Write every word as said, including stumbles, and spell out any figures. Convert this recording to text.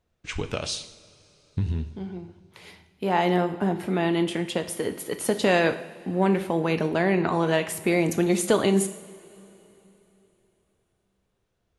with us. Mm-hmm. Mm-hmm. Yeah, I know um, from my own internships, it's it's such a wonderful way to learn all of that experience when you're still in